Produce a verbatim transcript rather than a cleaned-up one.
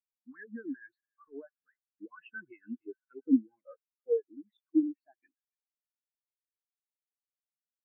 Wear your mask correctly. Wash your hands with soap and water for at least twenty seconds.